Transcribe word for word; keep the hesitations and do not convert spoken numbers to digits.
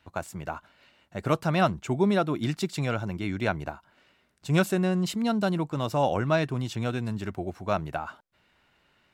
것 같습니다. 그렇다면 조금이라도 일찍 증여를 하는 게 유리합니다. 증여세는 십 년 단위로 끊어서 얼마의 돈이 증여됐는지를 보고 부과합니다.